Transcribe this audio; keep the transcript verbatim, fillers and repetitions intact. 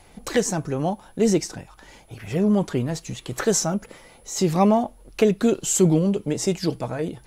très simplement les extraire. Et puis je vais vous montrer une astuce qui est très simple, c'est vraiment quelques secondes, mais c'est toujours pareil,